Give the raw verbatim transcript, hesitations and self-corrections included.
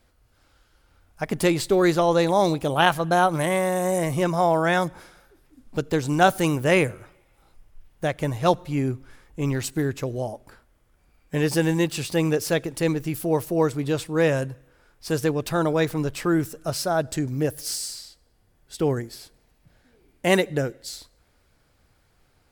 I could tell you stories all day long we can laugh about and eh, him haul around, but there's nothing there that can help you in your spiritual walk. And isn't it interesting that Second Timothy four four, as we just read, says they will turn away from the truth aside to myths, stories, anecdotes.